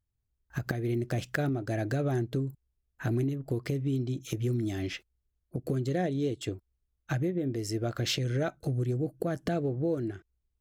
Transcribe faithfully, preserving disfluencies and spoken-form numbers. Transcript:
akabire nikahika aha magara g'abantu hamwe n'ebikooko ebindi eby'omu nyanja. Okwongyera ahari ekyo, abebembezi bakasherura oburyo bw'okukwata abo boona